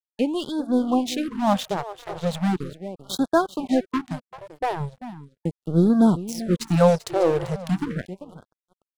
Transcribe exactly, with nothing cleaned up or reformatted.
In the evening, when she had washed up and was ready, she felt in her pocket and found the three nuts which the old toad had given her.